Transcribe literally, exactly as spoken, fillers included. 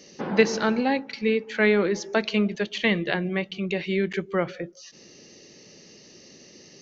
This unlikely trio is bucking the trend and making a huge profit.